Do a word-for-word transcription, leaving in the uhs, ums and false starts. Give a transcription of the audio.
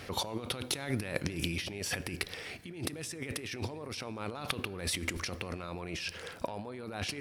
Hallgathatják, de végig is nézhetik. Iménti beszélgetésünk hamarosan már látható lesz YouTube csatornámon is. A mai adás